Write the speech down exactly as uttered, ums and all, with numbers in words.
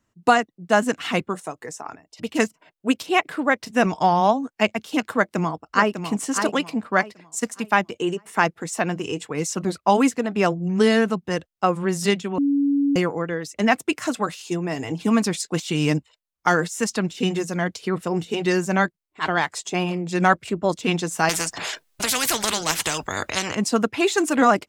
but doesn't hyper-focus on it. Because we can't correct them all. I, I can't correct them all. But I them consistently all. I can correct sixty-five to eighty-five percent of the H W As. So there's always going to be a little bit of residual failure orders. And that's because we're human, and humans are squishy, and our system changes, and our tear film changes, and our cataracts change, and our pupil changes sizes. There's always a little left over. And, and so the patients that are like,